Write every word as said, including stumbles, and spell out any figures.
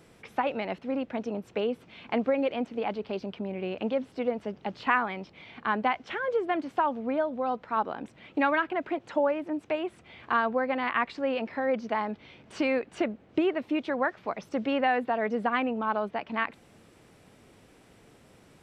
excitement of three D printing in space and bring it into the education community and give students a, a challenge um, that challenges them to solve real world problems. You know, we're not going to print toys in space. Uh, we're going to actually encourage them to, to be the future workforce, to be those that are designing models that can act